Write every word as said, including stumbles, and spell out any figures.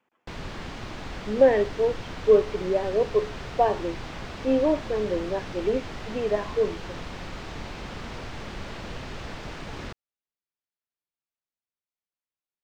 Marcos fue criado por sus padres y gozan de una feliz vida juntos.